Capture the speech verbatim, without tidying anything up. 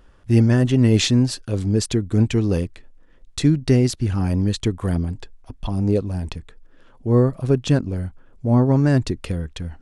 The Imaginations of Mister Gunter Lake, two days behind Mister Grammont upon the Atlantic, were of a gentler, more romantic character.